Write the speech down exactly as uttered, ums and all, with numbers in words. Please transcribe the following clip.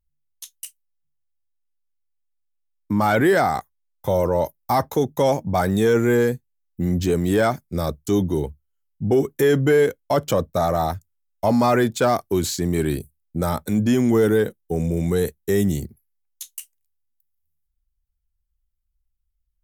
Maria kọrọ akụkọ banyere njem ya na Togo, bụ ebe ọ chọtara ọmarịcha osimiri na ndị nwere omume enyi.